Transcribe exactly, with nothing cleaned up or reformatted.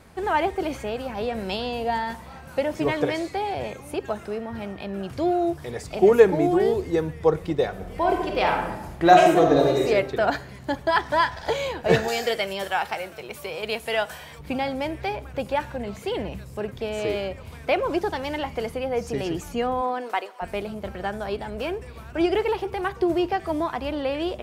Haciendo varias teleseries ahí en Mega, pero finalmente, sí, pues estuvimos en, en Me Too. En School, en, en Me Too y en Porquiteamos. Porquiteamos. Clásicos de la televisión. Cierto. Oye, es muy entretenido trabajar en teleseries, pero finalmente te quedas con el cine, porque sí. te hemos visto también en las teleseries de televisión, sí, sí. varios papeles interpretando ahí también, pero yo creo que la gente más te ubica como Ariel Levy